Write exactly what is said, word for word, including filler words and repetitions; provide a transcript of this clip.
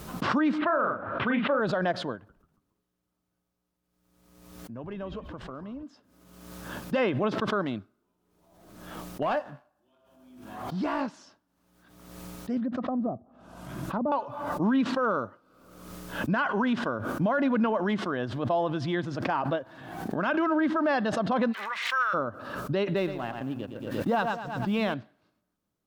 Prefer. Prefer is our next word. Nobody knows what prefer means? Dave, what does prefer mean? What? Yes. Dave gets a thumbs up. How about refer? Not reefer. Marty would know what reefer is with all of his years as a cop, but we're not doing a reefer madness. I'm talking refer. Dave, Dave's laughing. He gets it. Yes, Deanne.